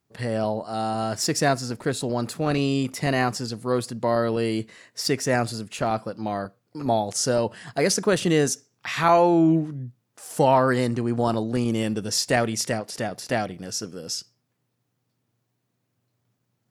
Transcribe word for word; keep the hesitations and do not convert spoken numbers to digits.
Pale, uh, six ounces of Crystal one twenty, ten ounces of roasted barley, six ounces of chocolate mar- malt. So I guess the question is, how far in do we want to lean into the stouty, stout, stout, stoutiness of this?